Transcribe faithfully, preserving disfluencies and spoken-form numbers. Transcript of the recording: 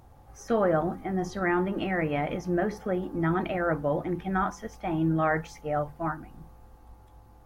Soil in the surrounding area is mostly non-arable and cannot sustain large-scale farming.